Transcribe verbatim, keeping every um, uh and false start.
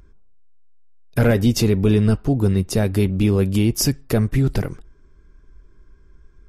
Родители были напуганы тягой Билла Гейтса к компьютерам.